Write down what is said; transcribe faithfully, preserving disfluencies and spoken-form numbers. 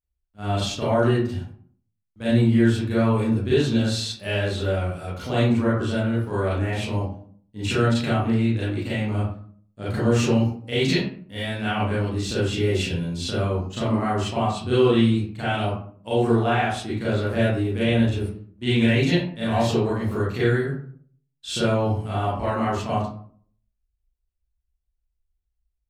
uh, started many years ago in the business as a, a claims representative for a national insurance company, then became a, a commercial agent, and now I've been with the association. And so some of my responsibility kind of overlaps because I've had the advantage of being an agent and also working for a carrier. So uh, part of my responsibility